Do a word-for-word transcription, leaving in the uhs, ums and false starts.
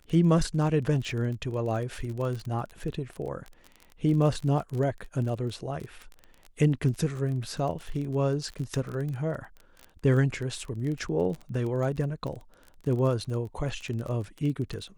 He must not adventure into a life he was not fitted for. He must not wreck another's life. In considering himself, he was considering her. Their interests were mutual. They were identical. There was no question of egotism.